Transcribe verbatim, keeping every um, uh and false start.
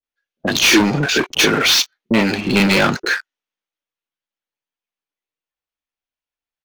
and shoe manufacturers in Yin Yang.